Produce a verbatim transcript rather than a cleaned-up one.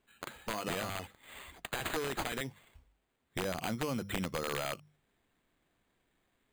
But yeah. uh, that's really exciting. Yeah, I'm going the peanut butter route.